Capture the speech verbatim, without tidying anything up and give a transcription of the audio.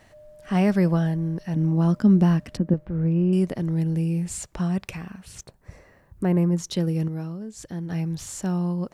Hi everyone, and welcome back to the Breathe and Release podcast. My name is Jillian Rose, and I am so